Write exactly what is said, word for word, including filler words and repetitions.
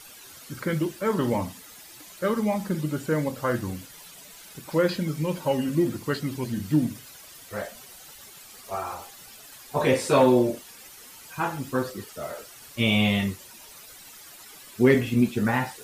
It can do everyone. Everyone can do the same what I do. The question is not how you look, the question is what you do. Right. Wow. Okay, so how did you first get started? And where did you meet your master?